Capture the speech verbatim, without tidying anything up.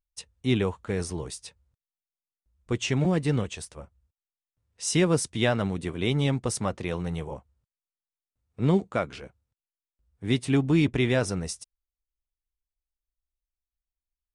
и легкая злость. Почему одиночество? Сева с пьяным удивлением посмотрел на него. Ну, как же? Ведь любые привязанности